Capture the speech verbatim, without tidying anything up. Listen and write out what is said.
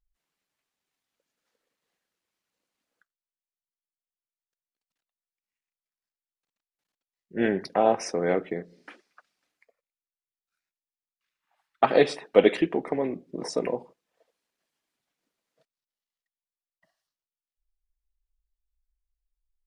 Mhm. Ach so, ja, okay. Ach echt? Bei der Kripo kann man das dann auch?